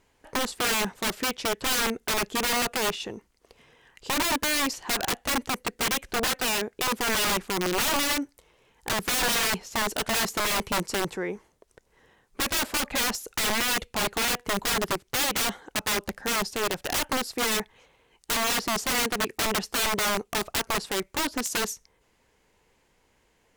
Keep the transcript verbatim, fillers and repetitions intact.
atmosphere for future time at a given location. Human beings have attempted to predict the weather informally for millennia, and formally since at least the nineteenth century. Weather forecasts are made by collecting quantitative data about the current state of the atmosphere and using scientific understanding of atmospheric processes